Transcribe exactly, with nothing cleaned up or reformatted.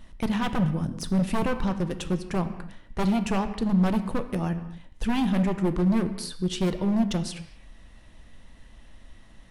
It happened once, when Fyodor Pavlovich was drunk, that he dropped in the muddy courtyard three hundred ruble notes, which he had only just